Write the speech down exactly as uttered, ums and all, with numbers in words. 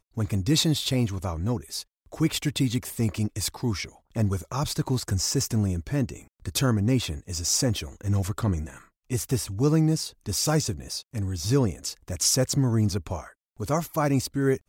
When conditions change without notice, quick strategic thinking is crucial. And with obstacles consistently impending, determination is essential in overcoming them. It's this willingness, decisiveness, and resilience that sets Marines apart. With our fighting spirit,